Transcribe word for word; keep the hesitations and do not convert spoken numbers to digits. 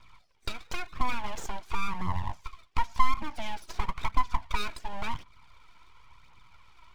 After correlation formula